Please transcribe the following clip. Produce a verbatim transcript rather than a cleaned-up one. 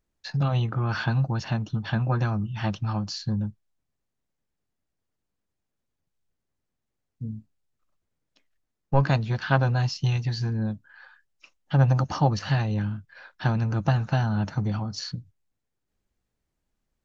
吃到一个韩国餐厅，韩国料理还挺好吃的。嗯，我感觉他的那些就是他的那个泡菜呀，还有那个拌饭啊，特别好吃。